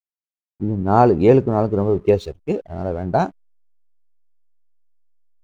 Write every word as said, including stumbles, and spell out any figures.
நாலு ஏழுக்கும் நாலுக்கும் ரொம்ப வித்தியாசம் இருக்கு. அதனால வேண்டாம்.